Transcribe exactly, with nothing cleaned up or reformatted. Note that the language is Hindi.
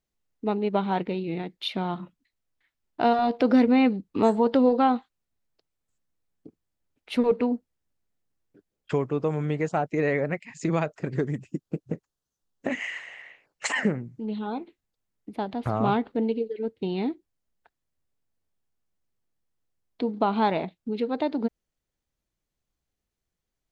मम्मी बाहर गई है, अच्छा। अ, तो घर में वो तो होगा, छोटू। छोटू तो मम्मी के साथ ही रहेगा ना, कैसी बात कर रही हो दीदी। निहार, ज्यादा हाँ। स्मार्ट बनने की जरूरत नहीं है। तू बाहर है, मुझे पता है तू घर।